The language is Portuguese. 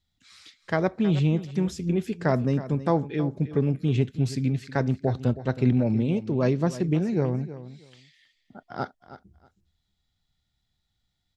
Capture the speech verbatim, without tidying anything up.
Cada pingente tem um significado, né? Então, tal, eu comprando um pingente com um significado importante para aquele momento, aí vai ser bem legal, né? A- a-